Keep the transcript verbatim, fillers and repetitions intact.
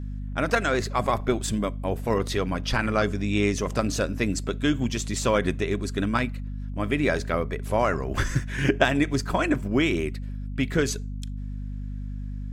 And I don't know if I've built some authority on my channel over the years, or I've done certain things, but Google just decided that it was going to make my videos go a bit viral. And it was kind of weird because